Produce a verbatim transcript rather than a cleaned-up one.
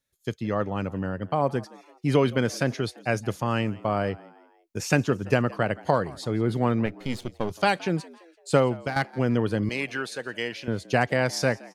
fifty-yard line of American politics. He's always been a centrist as defined by the center of the Democratic Party. So he always wanted to make peace with both factions. So back when there was a major segregationist jackass sect